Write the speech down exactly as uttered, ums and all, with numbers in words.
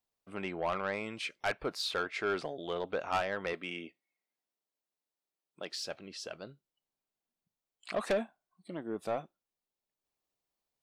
seventy-one range. I'd put Searchers a little bit higher, maybe like seventy-seven. Okay, I can agree with that.